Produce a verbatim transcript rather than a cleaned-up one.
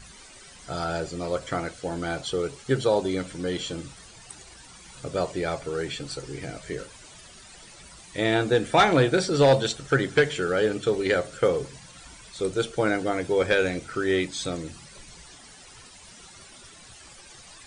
uh, as an electronic format, so it gives all the information about the operations that we have here. And then finally, this is all just a pretty picture, right, until we have code. So at this point I'm going to go ahead and create some